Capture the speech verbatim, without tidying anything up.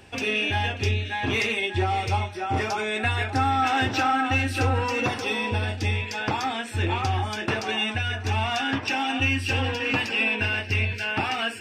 ये जागा जब न था चांद सूरज न थे, आसमां जब न था चांद सूरज न थे।